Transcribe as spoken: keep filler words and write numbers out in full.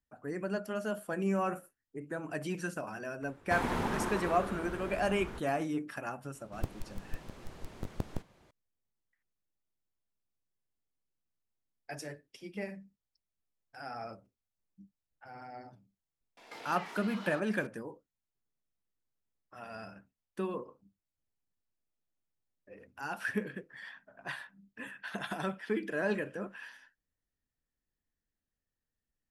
ये मतलब थोड़ा सा फनी और एकदम अजीब सा सवाल है। मतलब क्या इसका जवाब सुनोगे तो कहोगे अरे क्या ये खराब सा सवाल पूछा है। अच्छा ठीक है। आ, आ, आप कभी ट्रेवल करते हो? आ, तो आप आप कभी ट्रेवल करते हो?